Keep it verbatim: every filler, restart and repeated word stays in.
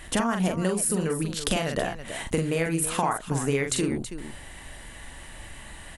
John had no sooner reached Canada than Mary's heart was there too.